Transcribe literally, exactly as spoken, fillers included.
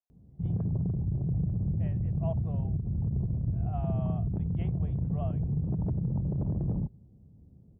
and it's also uh, the gateway drug